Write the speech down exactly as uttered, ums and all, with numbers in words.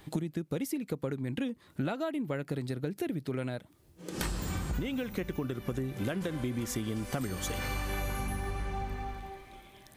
குறித்து பரிசீலிக்கப்படும் என்று லகார்டின் வழக்கறிஞர்கள் தெரிவித்துள்ளனர். நீங்கள் கேட்டுக்கொண்டிருப்பது லண்டன் பிபிசியின் தமிழோசை.